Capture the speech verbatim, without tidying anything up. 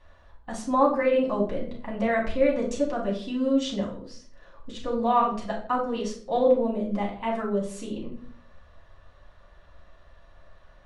A small grating opened, and there appeared the tip of a huge nose, which belonged to the ugliest old woman that ever was seen.